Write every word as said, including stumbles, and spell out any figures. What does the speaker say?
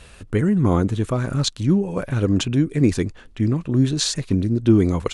Bear in mind that if I ask you or Adam to do anything, do not lose a second in the doing of it.